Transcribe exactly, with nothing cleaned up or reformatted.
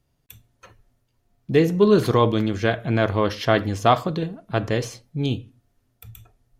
Десь були зроблені вже енергоощадні заходи, а десь – ні.